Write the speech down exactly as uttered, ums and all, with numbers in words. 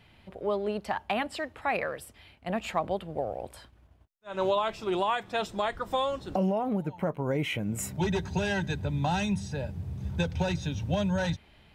will lead to answered prayers in a troubled world. And we'll actually live test microphones. Along with the preparations, we declared that the mindset that places one race